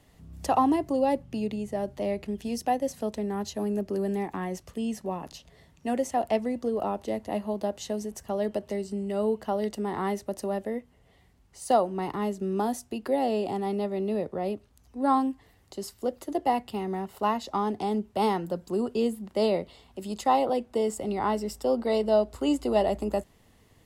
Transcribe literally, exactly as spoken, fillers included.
To all my blue-eyed beauties out there confused by this filter not showing the blue in their eyes, please watch. Notice how every blue object I hold up shows its color, but there's no color to my eyes whatsoever? So, my eyes must be gray, and I never knew it, right? Wrong. Just flip to the back camera, flash on, and bam, the blue is there. If you try it like this and your eyes are still gray though, please do it. I think that's